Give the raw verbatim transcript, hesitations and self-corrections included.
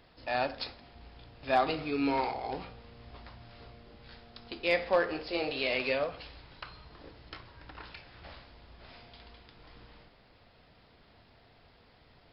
at Valley View Mall, the airport in San Diego,